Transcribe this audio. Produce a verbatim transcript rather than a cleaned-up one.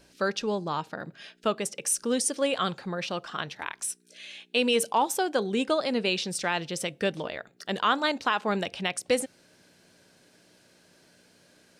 virtual law firm focused exclusively on commercial contracts. Amy is also the legal innovation strategist at Good Lawyer, an online platform that connects business